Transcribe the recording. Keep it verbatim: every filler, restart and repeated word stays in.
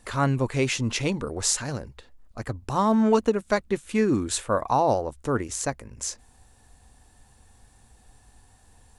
convocation chamber was silent, like a bomb with a defective fuse for all of thirty seconds.